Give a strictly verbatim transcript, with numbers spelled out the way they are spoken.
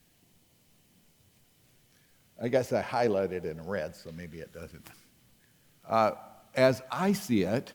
I guess I highlighted it in red, so maybe it doesn't. Uh, as I see it,